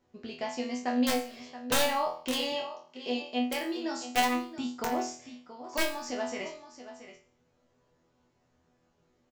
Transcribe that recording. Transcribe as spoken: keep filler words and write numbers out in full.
implicaciones también, pero que en, en términos prácticos, ¿cómo se va a hacer esto?